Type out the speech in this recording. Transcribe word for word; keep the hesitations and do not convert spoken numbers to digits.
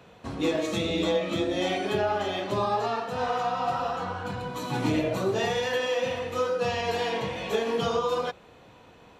El știe cât de grea e boala ta. E putere, putere în Dumnezeu.